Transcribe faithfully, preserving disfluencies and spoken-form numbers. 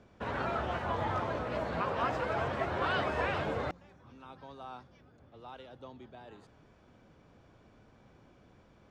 I'm not gonna lie, a lot of y'all don't be baddies.